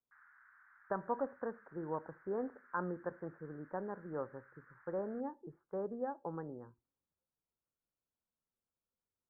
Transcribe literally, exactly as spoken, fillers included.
Tampoc es prescriu a pacients amb hipersensibilitat nerviosa, esquizofrènia, histèria o mania.